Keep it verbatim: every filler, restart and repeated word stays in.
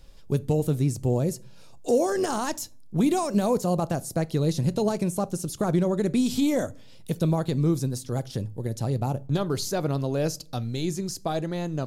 with both of these boys or not. We don't know. It's all about that speculation. Hit the like and slap the subscribe. You know, we're going to be here if the market moves in this direction. We're going to tell you about it. Number seven on the list, Amazing Spider-Man number